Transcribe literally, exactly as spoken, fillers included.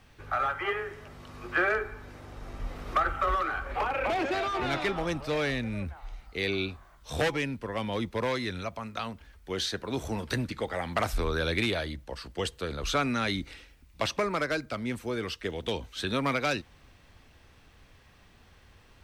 de Barcelona. Barcelona. En aquel momento, en el joven programa Hoy por Hoy, en el Up and Down, pues se produjo un auténtico calambrazo de alegría, y por supuesto en Lausana, y Pascual Maragall también fue de los que votó. Señor Maragall.